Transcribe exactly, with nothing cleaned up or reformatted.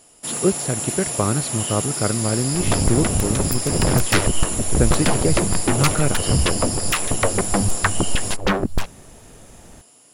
أتھۍ سڑکہ پیٹھ پانس مقابلہٕ کرن والین نش سٹور کھولنس متعلق خدشہٕ تمہ سۭتۍ ہیٚکہ اسہ ناکارٕ اثر پیتھ۔